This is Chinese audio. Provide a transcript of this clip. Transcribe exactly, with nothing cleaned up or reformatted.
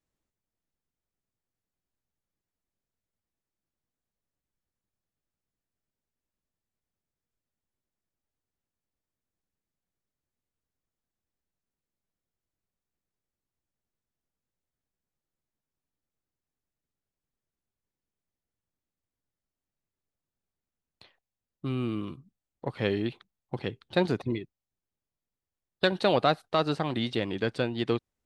嗯，OK OK，这样子听你，这样这样我大大致上理解你的正义都